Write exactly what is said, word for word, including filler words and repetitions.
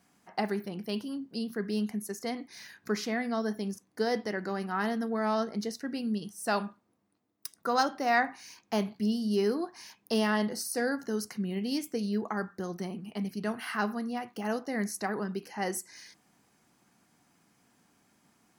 everything, thanking me for being consistent, for sharing all the things good that are going on in the world, and just for being me. So go out there and be you and serve those communities that you are building. And if you don't have one yet, get out there and start one, because